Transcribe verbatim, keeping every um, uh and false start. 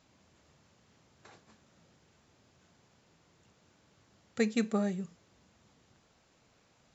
погибаю